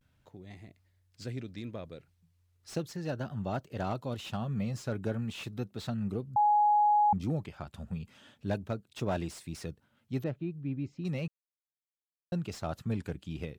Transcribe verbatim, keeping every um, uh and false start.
हुए हैं। ज़हीरुद्दीन बाबर। सबसे ज्यादा अमवात इराक और शाम में सरगर्म शिद्दत पसंद ग्रुप जुओं के हाथों हुई, लगभग चवालीस फीसद। ये तहकीक बीबीसी ने के साथ मिलकर की है।